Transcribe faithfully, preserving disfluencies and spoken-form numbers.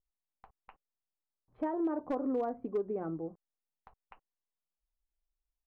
Chal mar kor lwasi godhiambo